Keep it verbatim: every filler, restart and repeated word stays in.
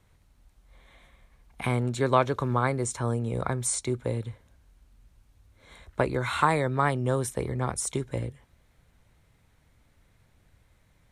And your logical mind is telling you, I'm stupid. But your higher mind knows that you're not stupid.